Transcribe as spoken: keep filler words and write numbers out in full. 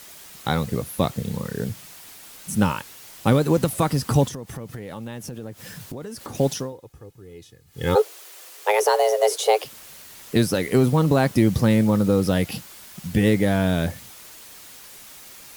I don't give a fuck anymore, dude. It's not. Like, what, what the fuck is cultural appropriation on that subject? Like, what is cultural appropriation? You know? Like, I saw this this chick. It was like, it was one black dude playing one of those, like, big, uh,